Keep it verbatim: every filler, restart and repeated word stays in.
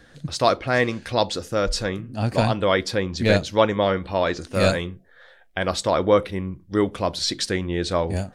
I started playing in clubs at thirteen, okay. like under eighteens events, yeah. running my own parties at thirteen. Yeah. And I started working in real clubs at sixteen years old. Yeah.